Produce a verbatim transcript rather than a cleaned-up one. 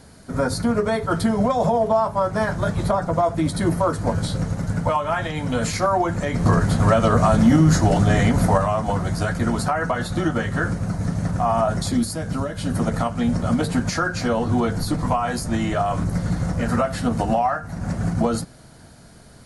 The Studebaker two will hold off on that and let you talk about these two first ones. Well, a guy named uh, Sherwood Egbert, a rather unusual name for an automotive executive, was hired by Studebaker uh, to set direction for the company. Uh, Mister Churchill, who had supervised the um, introduction of the Lark, was